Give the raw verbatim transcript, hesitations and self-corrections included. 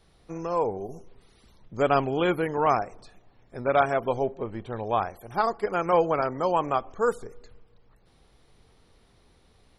know that I'm living right and that I have the hope of eternal life? And how can I know when I know I'm not perfect?